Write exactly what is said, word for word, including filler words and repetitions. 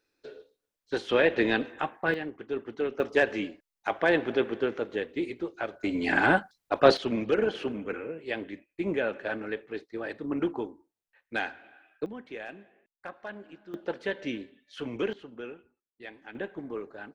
sesuai dengan apa yang betul-betul terjadi. Apa yang betul-betul terjadi itu artinya apa sumber-sumber yang ditinggalkan oleh peristiwa itu mendukung. Nah, kemudian kapan itu terjadi? Sumber-sumber yang Anda kumpulkan